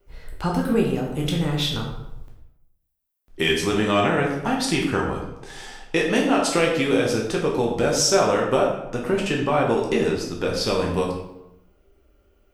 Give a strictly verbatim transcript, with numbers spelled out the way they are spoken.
Public Radio International. It's Living on Earth. I'm Steve Curwood. It may not strike you as a typical bestseller, but the Christian Bible is the best-selling book